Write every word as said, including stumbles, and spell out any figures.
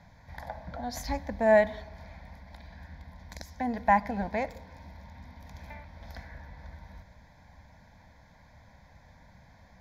I'll just take the bird, just bend it back a little bit.